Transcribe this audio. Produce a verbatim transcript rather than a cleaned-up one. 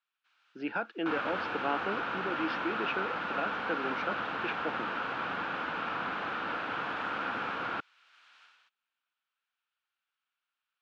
Sie hat in der Aussprache über die schwedische Ratspräsidentschaft gesprochen.